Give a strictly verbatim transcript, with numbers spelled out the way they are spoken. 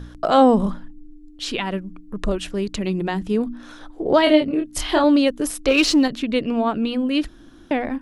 Oh, she added reproachfully, turning to Matthew. Why didn't you tell me at the station that you didn't want me and leave here?